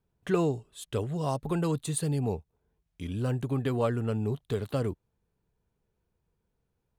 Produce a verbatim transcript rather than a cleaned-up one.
ఇంట్లో స్టవ్ ఆపకుండా వచ్చేసానేమో. ఇల్లంటుకుంటే వాళ్ళు నన్ను తిడతారు.